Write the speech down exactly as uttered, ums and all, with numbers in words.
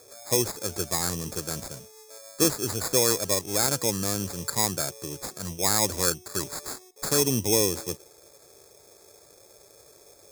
host of Divine Intervention. This is a story about radical nuns in combat boots and wild-haired priests, trading blows with